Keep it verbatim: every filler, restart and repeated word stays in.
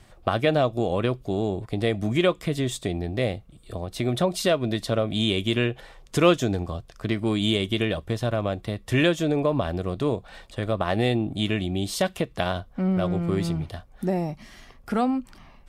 막연하고 어렵고 굉장히 무기력해질 수도 있는데 어, 지금 청취자분들처럼 이 얘기를 들어주는 것, 그리고 이 얘기를 옆에 사람한테 들려주는 것만으로도 저희가 많은 일을 이미 시작했다라고 음, 보여집니다. 네. 그럼